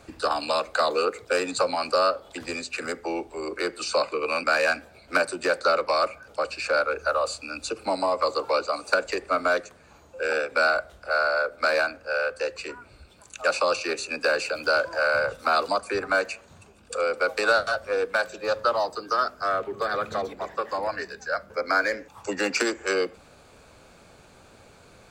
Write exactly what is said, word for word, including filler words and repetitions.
ittihamlar qalır. Eyni zamanda bildiyiniz kimi bu ev dustaqlığının müəyyən məhdudiyyətləri var. Bakı şəhəri ərazisindən çıxmamaq, Azərbaycanı tərk etməmək və müəyyən deyək ki, yaşayış yerisini dəyişəndə məlumat vermək və belə məhdudiyyətlər altında burada hələ qalmaqda davam edəcəm və mənim bugünkü